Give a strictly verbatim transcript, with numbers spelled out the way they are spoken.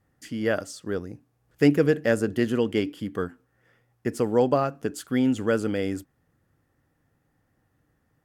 T S, really. Think of it as a digital gatekeeper. It's a robot that screens resumes